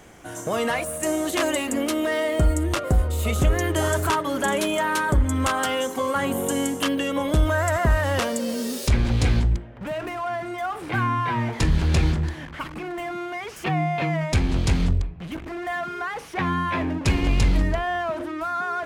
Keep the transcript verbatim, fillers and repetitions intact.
Ойнайсың жүрегіңмен, шешімді қабылдай алмай құлайсың түнде мұңмен. Baby when you fly, I can hear me say, you can have my shine.